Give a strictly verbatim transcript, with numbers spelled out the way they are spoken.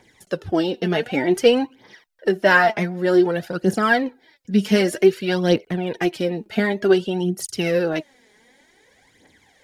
the point in my parenting that I really want to focus on, because I feel like, I mean, I can parent the way he needs to. I